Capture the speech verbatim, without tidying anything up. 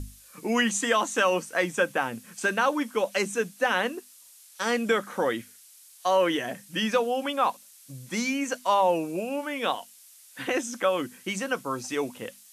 we see ourselves a Zidane. So now we've got a Zidane and a Cruyff. Oh yeah, these are warming up. These are warming up. Let's go. He's in a Brazil kit.